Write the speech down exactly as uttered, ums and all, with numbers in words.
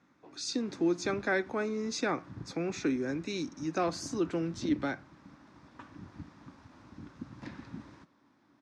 信徒将该观音像从水源地移到寺中祭拜。